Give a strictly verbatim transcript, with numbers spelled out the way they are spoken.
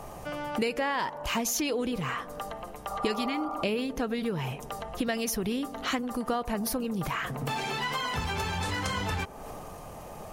내가 다시 오리라. 여기는 에이더블유알 희망의 소리 한국어 방송입니다.